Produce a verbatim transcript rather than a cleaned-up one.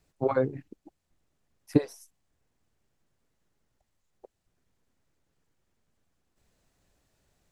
Pues, sí,